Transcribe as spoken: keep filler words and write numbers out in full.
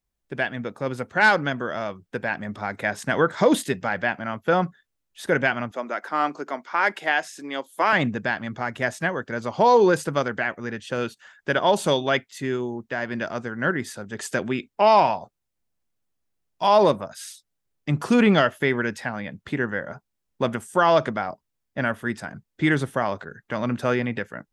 The Batman Book Club is a proud member of the Batman Podcast Network, hosted by Batman on Film. Just go to batman on film dot com, click on podcasts, and you'll find the Batman Podcast Network that has a whole list of other Bat-related shows that also like to dive into other nerdy subjects that we all, all of us, including our favorite Italian, Peter Vera, love to frolic about in our free time. Peter's a frolicker. Don't let him tell you any different.